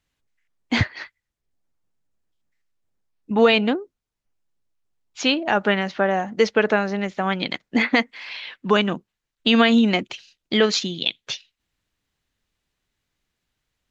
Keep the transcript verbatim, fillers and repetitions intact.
Bueno, sí, apenas para despertarnos en esta mañana. Bueno, imagínate lo siguiente.